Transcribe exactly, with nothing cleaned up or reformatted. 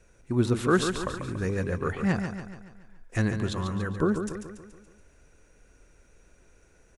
It was the first party they had ever had, and it was on their birthday.